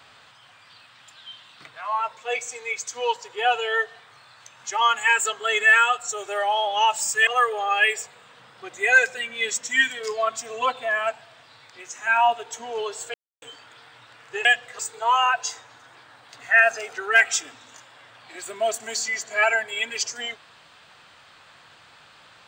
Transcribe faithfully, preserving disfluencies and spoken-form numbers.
Now I'm placing these tools together. John has them laid out so they're all offset color-wise. But the other thing is too that we want you to look at is how the tool is facing. This notch has a direction. It is the most misused pattern in the industry.